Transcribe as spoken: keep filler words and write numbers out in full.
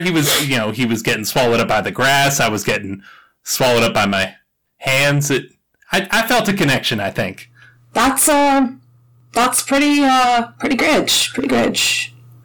he was, you know, he was getting swallowed up by the grass. I was getting swallowed up by my hands. It, I, I felt a connection, I think. That's, uh, that's pretty, uh, pretty Grinch. Pretty Grinch.